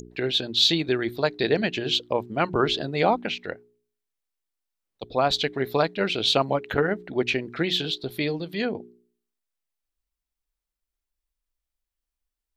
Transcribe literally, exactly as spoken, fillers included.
and see the reflected images of members in the orchestra. The plastic reflectors are somewhat curved, which increases the field of view.